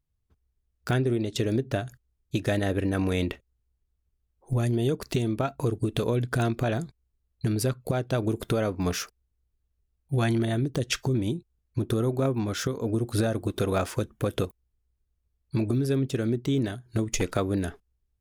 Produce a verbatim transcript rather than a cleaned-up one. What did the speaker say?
kandi rwine kilomita igana abiri na mwenda. Wanyuma y'okutemba oruguuto Old Kampala nimuza kukwata ogurikutoora bumosho. Wanyuma ya mita kikumi mutoora ogwa bumosho ogurikuza aha ruguuto rwa Fort Portal. Mugumize mu kilomita ina n'obucweka buna.